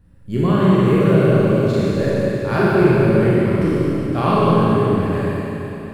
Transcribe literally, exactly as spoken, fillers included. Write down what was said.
இமாலய தேவதாரு வகையைச் சேர்ந்த ஆல்பைன் மரங்கள் மற்றும் தார் மரங்கள் உள்ளன.